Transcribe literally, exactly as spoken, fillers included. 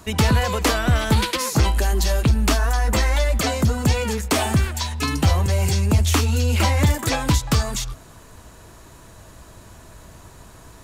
네가 내보던 습관적인 바이브에 기분이 들까 이 몸에 흥에 취해